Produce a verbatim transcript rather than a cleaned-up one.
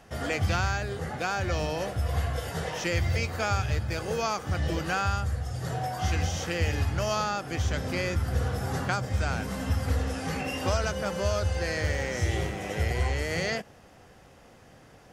לגל גלו, שהפיקה את אירוע החתונה של, של נועה ושקד קפטן. כל הכבוד ל...